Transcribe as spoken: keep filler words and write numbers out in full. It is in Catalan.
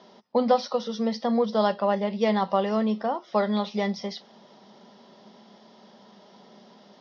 Un dels cossos més temuts de la cavalleria napoleònica foren els llancers.